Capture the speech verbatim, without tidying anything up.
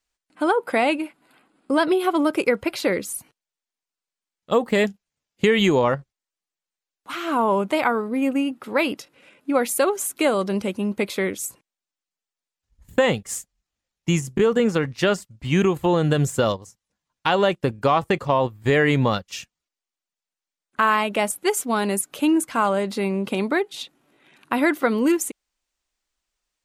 Hello, Craig. Let me have a look at your pictures. Okay, here you are. Wow, they are really great. You are so skilled in taking pictures. Thanks. These buildings are just beautiful in themselves. I like the Gothic Hall very much. I guess this one is King's College in Cambridge. I heard from Lucy